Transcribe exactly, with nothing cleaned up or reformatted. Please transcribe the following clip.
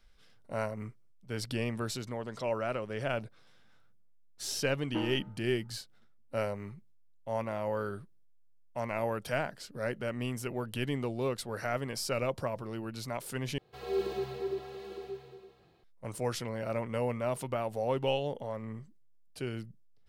Um, this game versus Northern Colorado, they had seventy-eight digs um, on our on our attacks, right? That means that we're getting the looks, we're having it set up properly, we're just not finishing. Unfortunately, I don't know enough about volleyball on to